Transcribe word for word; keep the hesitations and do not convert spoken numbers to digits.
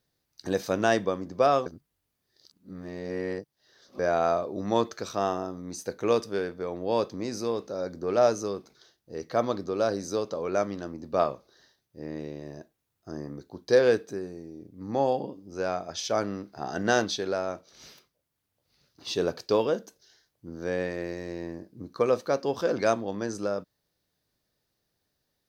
לפניי במדבר, והאומות ככה מסתכלות ואומרות, מי זאת הגדולה הזאת? כמה גדולה היא זאת העולה מן המדבר. מקוטרת מור, זה העשן, הענן של, ה, של הקטורת, ומכל אבקת רוכל גם רומז לה